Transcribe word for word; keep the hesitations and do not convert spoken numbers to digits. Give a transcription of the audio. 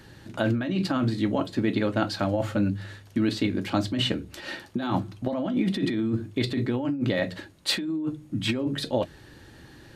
And many times as you watch the video, that's how often you receive the transmission. Now, what I want you to do is to go and get two jugs of